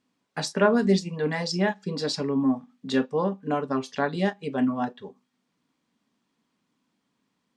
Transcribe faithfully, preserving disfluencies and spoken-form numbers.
Es troba des d'Indonèsia fins a Salomó, Japó, nord d'Austràlia i Vanuatu.